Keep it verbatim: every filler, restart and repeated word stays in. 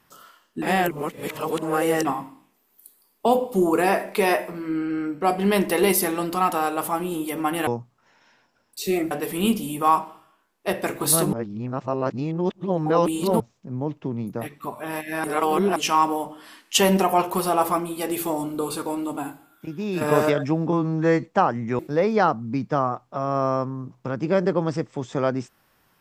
l'Airport perché la vuoi aerei, no. Oppure che mh, probabilmente lei si è allontanata dalla famiglia in maniera Oh, sì, definitiva e per questo mamma mia, falla di non me motivo, è molto unita. ecco, eh, allora, diciamo, c'entra qualcosa la famiglia di fondo, secondo me. Ti dico, ti Eh, aggiungo un dettaglio. Lei abita ehm, praticamente come se fosse la distanza.